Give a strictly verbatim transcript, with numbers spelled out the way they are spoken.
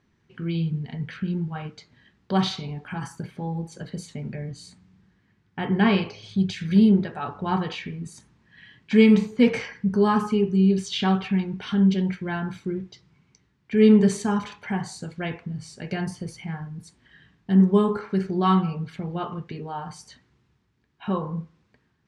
green and cream white blushing across the folds of his fingers. At night, he dreamed about guava trees, dreamed thick, glossy leaves sheltering pungent round fruit, dreamed the soft press of ripeness against his hands, and woke with longing for what would be lost. Home,